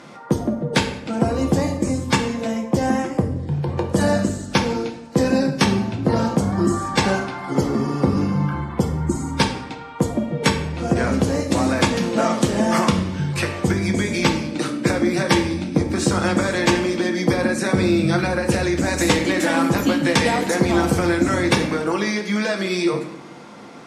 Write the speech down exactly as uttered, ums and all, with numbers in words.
I'm not a telepathic, nigga, I'm empathic. That mean I'm feeling everything, but only if you let me, yo.